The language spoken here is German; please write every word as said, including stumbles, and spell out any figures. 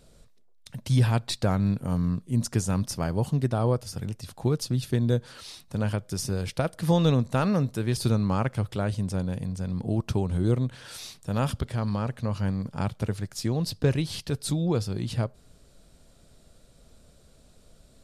Die hat dann ähm, insgesamt zwei Wochen gedauert, das ist relativ kurz, wie ich finde. Danach hat das äh, stattgefunden und dann, und da wirst du dann Mark auch gleich in, seine, in seinem O-Ton hören, danach bekam Mark noch eine Art Reflexionsbericht dazu. Also ich habe